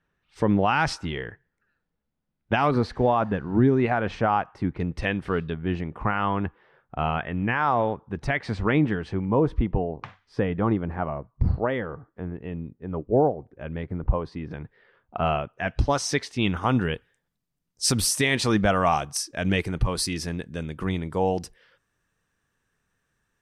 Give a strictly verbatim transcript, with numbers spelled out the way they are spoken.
from last year, that was a squad that really had a shot to contend for a division crown. Uh, and now the Texas Rangers, who most people say don't even have a prayer in in, in the world at making the postseason, uh, at plus sixteen hundred, substantially better odds at making the postseason than the green and gold.